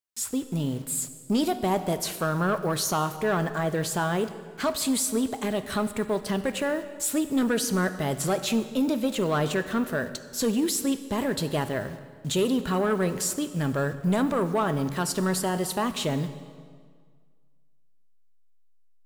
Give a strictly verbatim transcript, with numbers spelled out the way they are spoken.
Sleep needs. Need a bed that's firmer or softer on either side? Helps you sleep at a comfortable temperature? Sleep Number smart beds let you individualize your comfort, so you sleep better together. J D Power ranks Sleep Number number one in customer satisfaction